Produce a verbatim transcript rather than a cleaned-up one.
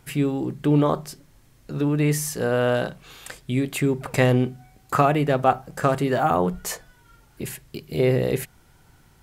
If you do not do this, uh, YouTube can cut it about cut it out if if